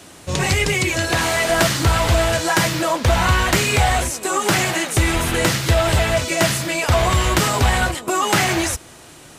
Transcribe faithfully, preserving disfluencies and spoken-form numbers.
Baby, you light up my world like nobody else. The way that you flip your hair gets me overwhelmed. But when you